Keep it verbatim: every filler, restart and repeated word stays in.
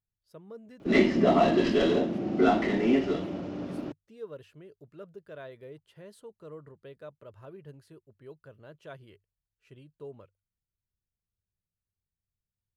संबंधित Nächste Haltestelle, Blankenese। वित्तीय वर्ष में उपलब्ध कराए गए छह सौ करोड़ रुपए का प्रभावी ढंग से उपयोग करना चाहिए: श्री तोमर।